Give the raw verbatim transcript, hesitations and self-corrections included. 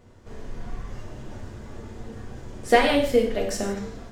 Sei ein Filmrexer.